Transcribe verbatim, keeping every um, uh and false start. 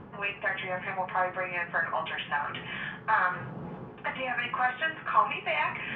Wait, Doctor Youngkin will probably bring you in for an ultrasound. Um, if you have any questions, call me back.